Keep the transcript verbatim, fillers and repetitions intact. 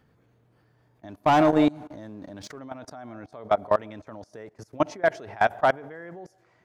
And finally, in, in a short amount of time, I'm going to talk about guarding internal state, because once you actually have private variables,